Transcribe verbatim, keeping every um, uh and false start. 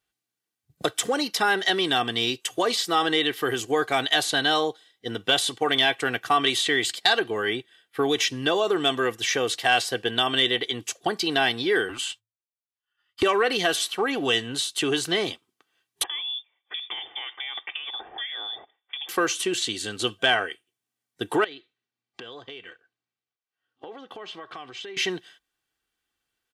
A twenty-time Emmy nominee, twice nominated for his work on S N L in the Best Supporting Actor in a Comedy Series category, for which no other member of the show's cast had been nominated in twenty-nine years, he already has three wins to his name. First two seasons of Barry, the great Bill Hader. Over the course of our conversation,